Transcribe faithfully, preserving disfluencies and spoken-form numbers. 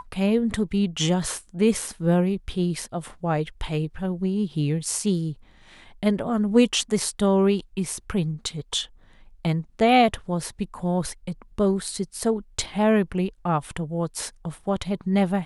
came to be just this very piece of white paper we here see, and on which the story is printed. And that was because it boasted so terribly afterwards of what had never